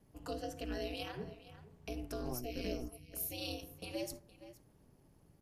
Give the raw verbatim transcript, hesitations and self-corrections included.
cosas que no debían. Entonces, sí, y después